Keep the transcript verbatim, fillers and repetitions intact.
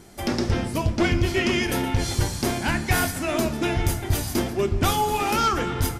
So when you need it, I got something. Well, don't worry.